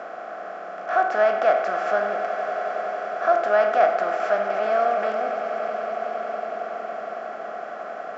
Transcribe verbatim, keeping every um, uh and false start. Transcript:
How do I get to Fern? How do I get to Fernvale Link?